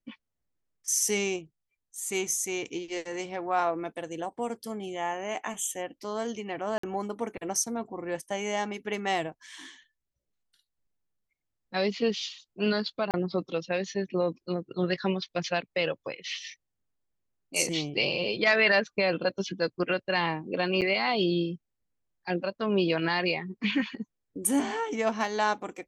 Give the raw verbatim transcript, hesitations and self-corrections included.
Sí, sí, sí. Y yo dije, wow, me perdí la oportunidad de hacer todo el dinero del mundo porque no se me ocurrió esta idea a mí primero. A veces no es para nosotros, a veces lo, lo, lo dejamos pasar, pero pues, Sí, este, ya verás que al rato se te ocurre otra gran idea y al rato millonaria. y ojalá, porque